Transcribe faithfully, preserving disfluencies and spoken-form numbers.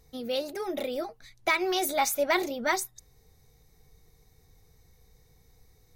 A nivell d'un riu, tant més les seves ribes